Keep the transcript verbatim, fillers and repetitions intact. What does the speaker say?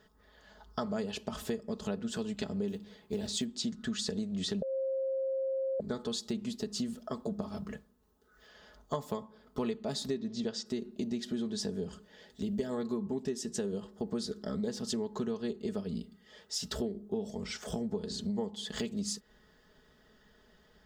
Un mariage parfait entre la douceur du caramel et la subtile touche saline du sel d'intensité gustative incomparable. Enfin, pour les passionnés de diversité et d'explosion de saveurs, les berlingots Bonté sept saveurs proposent un assortiment coloré et varié. Citron, orange, framboise, menthe, réglisse.